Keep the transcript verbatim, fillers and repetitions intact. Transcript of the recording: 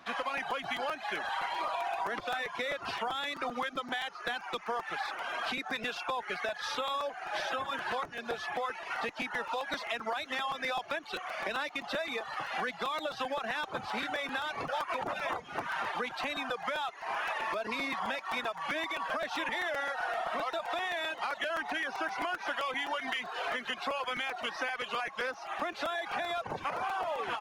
just about any place he wants to. Prince Iaukea trying to win the match. That's the purpose. Keeping his focus. That's so, so important in this sport to keep your focus, and right now on the offensive. And I can tell you, regardless of what happens, he may not walk away retaining the belt, but he's making a big impression here with the fans. I guarantee you six months ago he wouldn't be in control of a match with Savage like this. Prince Iaukea. Oh!